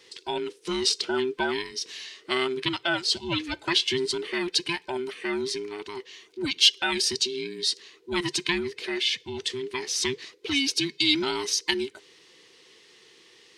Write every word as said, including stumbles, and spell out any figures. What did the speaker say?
on the first time buyers. Um, we're going to answer all of your questions on how to get on the housing ladder, which I S A to use, whether to go with cash or to invest. So please do email us any questions.